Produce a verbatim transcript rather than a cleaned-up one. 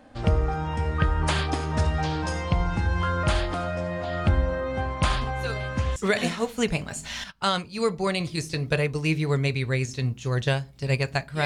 Right, hopefully painless. Um, you were born in Houston, but I believe you were maybe raised in Georgia. Did I get that correct?